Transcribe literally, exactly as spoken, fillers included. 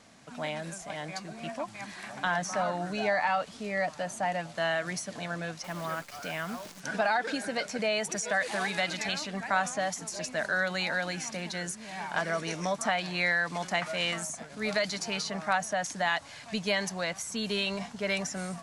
lands and to people. Uh, so we are out here at the site of the recently removed Hemlock Dam. But our piece of it today is to start the revegetation process. It's just the early, early stages. Uh, there will be a multi-year, multi-phase revegetation process that begins with seeding, getting some